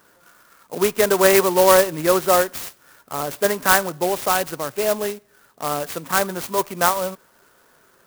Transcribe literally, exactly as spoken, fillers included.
a weekend away with Laura in the Ozarks, uh, spending time with both sides of our family, uh, some time in the Smoky Mountains.